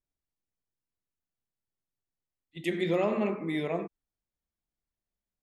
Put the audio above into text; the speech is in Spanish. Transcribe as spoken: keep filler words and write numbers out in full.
Y, tío, y duraron, y duraron